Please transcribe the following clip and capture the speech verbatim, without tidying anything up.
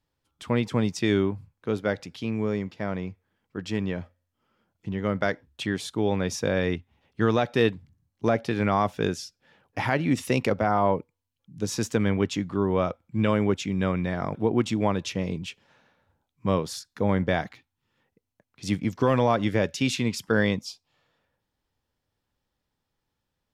twenty twenty-two goes back to King William County, Virginia, and you're going back to your school and they say, you're elected, elected in office. How do you think about the system in which you grew up, knowing what you know now? What would you want to change most going back? Because you've, you've grown a lot. You've had teaching experience.